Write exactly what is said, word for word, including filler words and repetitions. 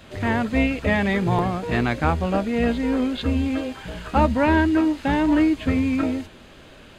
Can't be any more. In a couple of years you'll see a brand new family tree.